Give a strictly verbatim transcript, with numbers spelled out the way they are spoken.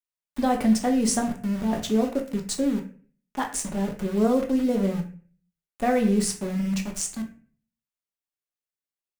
And I can tell you something about geography too. That's about the world we live in. Very useful and interesting.